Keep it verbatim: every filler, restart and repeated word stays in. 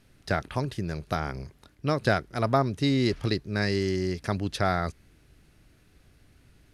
จากท้องถิ่นต่างๆนอกจากอัลบั้มที่ผลิตในกัมพูชา